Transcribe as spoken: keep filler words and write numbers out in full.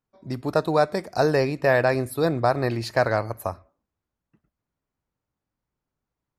Diputatu batek alde egitea eragin zuen barne liskar-garratza.